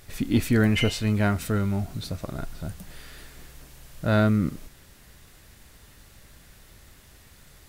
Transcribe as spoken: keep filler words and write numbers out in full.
if if you're interested in going through them all and stuff like that. So, um,